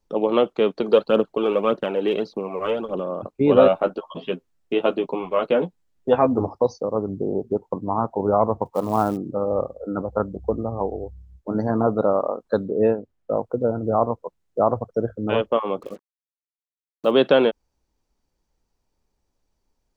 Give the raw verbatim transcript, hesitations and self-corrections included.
طب وهناك بتقدر تعرف كل نبات يعني ليه اسم معين، ولا في ده، ولا حد مرشد؟ في حد يكون معاك يعني؟ في حد مختص يا راجل بي- بيدخل معاك وبيعرفك انواع ال- آه، النباتات دي كلها و... وان هي نادره قد ايه او كده، يعني بيعرفك بيعرفك تاريخ النبات. ايه فاهمك. طب ايه تاني؟